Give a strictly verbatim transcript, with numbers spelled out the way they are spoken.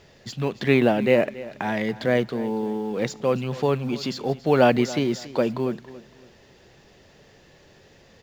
It's not three lah. Then I try to explore new phone which is Oppo lah. They say it's quite good.